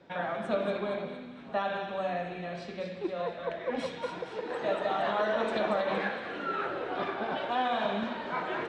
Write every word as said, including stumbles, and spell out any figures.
around, so if it went bad with Glenn, you know, she could be like, all right, yeah, it's gone, Mark, let's go party. Um,